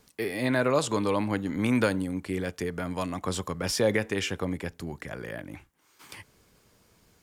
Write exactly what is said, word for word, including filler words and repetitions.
Én erről azt gondolom, hogy mindannyiunk életében vannak azok a beszélgetések, amiket túl kell élni.